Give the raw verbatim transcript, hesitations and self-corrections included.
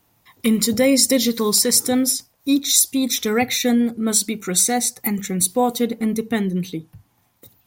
In today's digital systems, each speech direction must be processed and transported independently.